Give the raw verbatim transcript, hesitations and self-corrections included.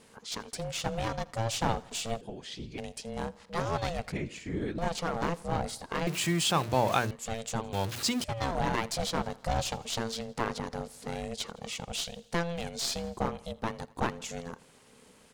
想听什么样的歌手是剖析给你听呢？然后呢，也可以去乐唱 Live Voice 的 I G 上报按追踪哦。今天呢，我要来介绍的歌手，相信大家都非常的熟悉，当年星光一般的冠军啊。